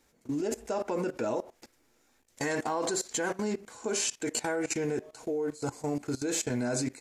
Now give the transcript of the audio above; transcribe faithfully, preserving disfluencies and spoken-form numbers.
lift up on the belt, and I'll just gently push the carriage unit towards the home position. As you